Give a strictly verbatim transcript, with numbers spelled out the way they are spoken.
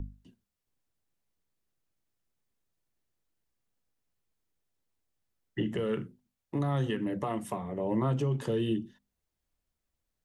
一个那也没办法咯，那就可以